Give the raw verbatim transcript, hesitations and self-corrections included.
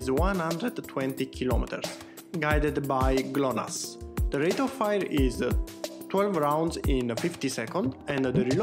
is one hundred twenty kilometers, guided by GLONASS. The rate of fire is twelve rounds in fifty seconds and the reload